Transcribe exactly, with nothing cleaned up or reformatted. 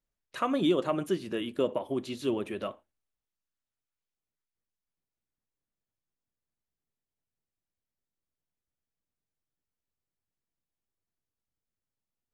他们也有他们自己的一个保护机制，我觉得。